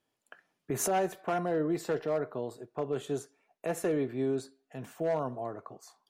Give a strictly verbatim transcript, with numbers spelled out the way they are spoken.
Besides primary research articles, it publishes essay reviews and forum articles.